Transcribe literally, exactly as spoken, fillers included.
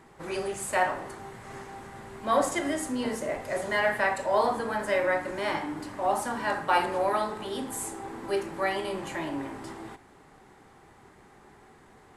really settled. Most of this music, as a matter of fact, all of the ones I recommend, also have binaural beats with brain entrainment.